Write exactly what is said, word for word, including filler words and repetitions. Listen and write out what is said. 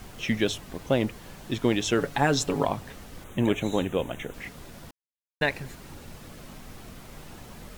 you just proclaimed, is going to serve as the rock in which I'm going to build my church. That can...